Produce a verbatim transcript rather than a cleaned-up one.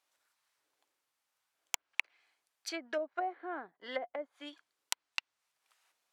Tsidoƒe hã le esi.